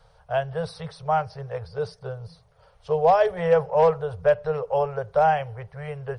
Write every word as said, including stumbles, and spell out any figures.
and just six months in existence. So why we have all this battle all the time between the